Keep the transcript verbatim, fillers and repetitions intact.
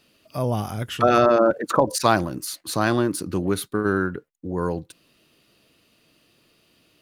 A lot, actually. Uh, it's called Silence. Silence: The Whispered World.